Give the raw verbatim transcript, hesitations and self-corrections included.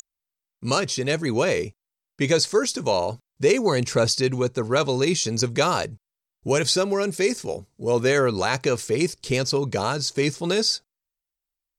Much in every way, because first of all, they were entrusted with the revelations of God. What if some were unfaithful? Will their lack of faith cancel God's faithfulness?